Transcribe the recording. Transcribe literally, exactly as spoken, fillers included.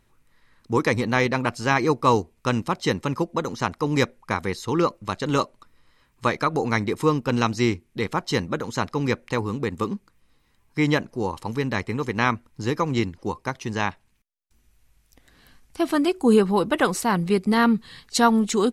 Bối cảnh hiện nay đang đặt ra yêu cầu cần phát triển phân khúc bất động sản công nghiệp cả về số lượng và chất lượng. Vậy các bộ ngành địa phương cần làm gì để phát triển bất động sản công nghiệp theo hướng bền vững? Ghi nhận của phóng viên Đài Tiếng nói Việt Nam dưới góc nhìn của các chuyên gia. Theo phân tích của Hiệp hội Bất động sản Việt Nam, trong chuỗi